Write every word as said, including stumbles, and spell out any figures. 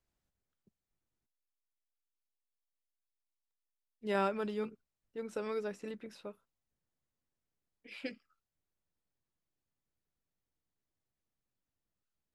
Ja, immer die Jungs. Die Jungs haben immer gesagt, ihr Lieblingsfach.